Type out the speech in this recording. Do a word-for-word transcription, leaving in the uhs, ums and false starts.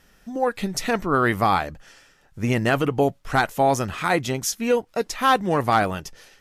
more contemporary vibe. The inevitable pratfalls and hijinks feel a tad more violent,